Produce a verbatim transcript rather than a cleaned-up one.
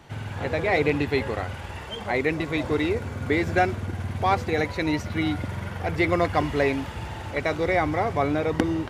এটাকে আইডেন্টিফাই করা, আইডেন্টিফাই করিয়ে based on past election history আর যে কোনো কমপ্লেন এটা ধরে আমরা ভালনারেবল